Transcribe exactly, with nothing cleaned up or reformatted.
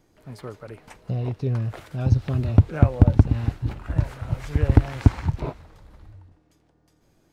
Nice work, buddy. Yeah, you too, man. That was a fun day. That was. Yeah. That was really nice.